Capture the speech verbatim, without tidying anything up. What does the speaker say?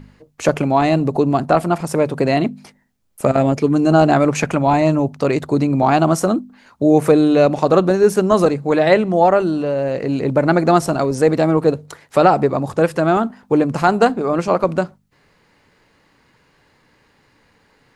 بشكل معين بكود معين. انت عارف انها في حسابات وكده يعني. فمطلوب مننا نعمله بشكل معين وبطريقه كودينج معينه مثلا. وفي المحاضرات بندرس النظري والعلم ورا ال- ال- البرنامج ده مثلا، او ازاي بيتعملوا كده. فلا بيبقى مختلف تماما، والامتحان ده بيبقى ملوش علاقه بده.